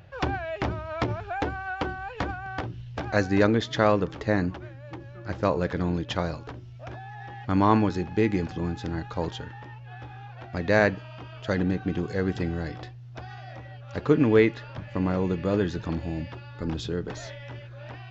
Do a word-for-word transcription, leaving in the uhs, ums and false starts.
As the youngest child of ten, I felt like an only child. My mom was a big influence in our culture. My dad tried to make me do everything right. I couldn't wait for my older brothers to come home from the service.